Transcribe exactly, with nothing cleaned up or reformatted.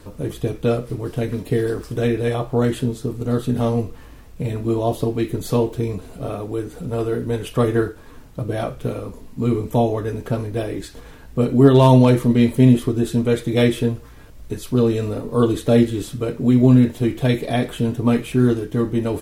They've stepped up and we're taking care of the day-to-day operations of the nursing home, and we'll also be consulting uh, with another administrator about uh, moving forward in the coming days. But we're a long way from being finished with this investigation. It's really in the early stages, but we wanted to take action to make sure that there would be no